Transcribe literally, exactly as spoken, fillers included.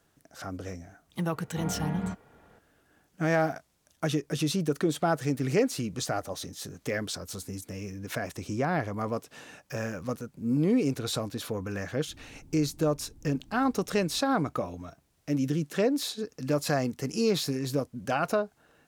gaan brengen. En welke trends zijn dat? Nou ja, als je, als je ziet dat kunstmatige intelligentie bestaat al sinds, de term bestaat al sinds de vijftiger jaren. Maar wat, uh, wat het nu interessant is voor beleggers, is dat een aantal trends samenkomen. En die drie trends, dat zijn ten eerste is dat data